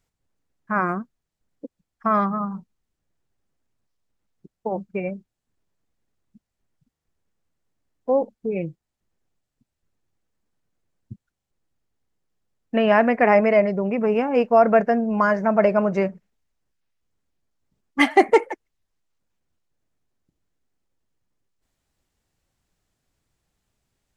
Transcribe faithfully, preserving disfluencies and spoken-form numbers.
हाँ हाँ हाँ। ओके। ओके। नहीं यार, मैं कढ़ाई में रहने दूंगी भैया, एक और बर्तन मांजना पड़ेगा मुझे।